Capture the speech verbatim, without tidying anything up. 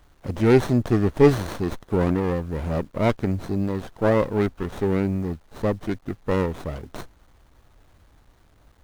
Adjacent to the physicist corner of the hut, Atkinson is quietly pursuing the subject of parasites.